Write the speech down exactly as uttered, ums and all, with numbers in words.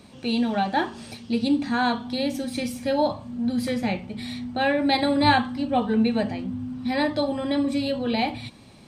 pen हो रहा था, लेकिन था आपके स्विचेस थे वो दूसरे साइड पे, पर मैंने उन्हें आपकी प्रॉब्लम भी बताई है ना, तो उन्होंने मुझे ये बोला है